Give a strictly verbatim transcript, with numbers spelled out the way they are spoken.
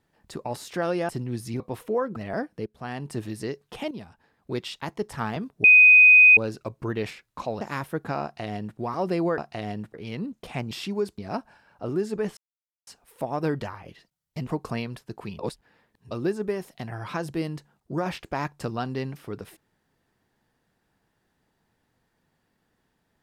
to Australia, to New Zealand. Before there, they planned to visit Kenya, which at the time was a British colony, Africa. And while they were and in Kenya, she was Elizabeth's father died and proclaimed the Queen. Elizabeth and her husband rushed back to London for the